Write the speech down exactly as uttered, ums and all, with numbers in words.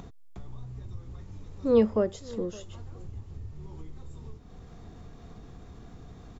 не хочет слушать